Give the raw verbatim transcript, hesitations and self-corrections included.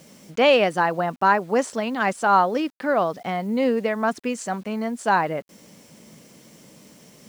Day as I went by whistling, I saw a leaf curled and knew there must be something inside it.